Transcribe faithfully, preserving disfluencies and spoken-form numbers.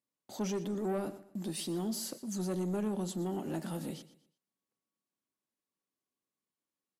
Projet de loi de finances, vous allez malheureusement l'aggraver.